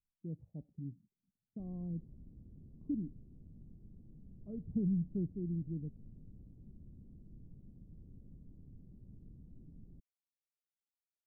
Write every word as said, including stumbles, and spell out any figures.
Jeff Hopkins side couldn't open proceedings with it.